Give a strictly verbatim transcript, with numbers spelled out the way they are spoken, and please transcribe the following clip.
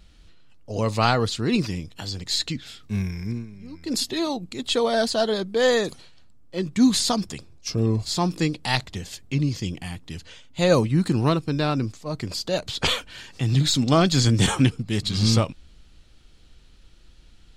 or a virus or anything as an excuse. Mm-hmm. You can still get your ass out of that bed and do something. True. Something active. Anything active. Hell, you can run up and down them fucking steps and do some lunges and down them bitches mm-hmm. or something.